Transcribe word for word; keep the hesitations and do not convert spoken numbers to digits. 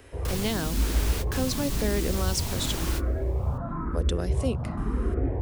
And now comes my third and last question. What do I think?